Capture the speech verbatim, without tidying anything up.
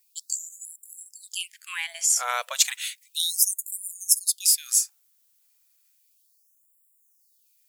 com elas. Ah, pode crer. Com as pessoas.